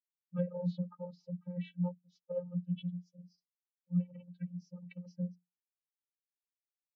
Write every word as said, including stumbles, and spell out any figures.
may also cause suppression of the spermatogenesis, leading to, in some cases,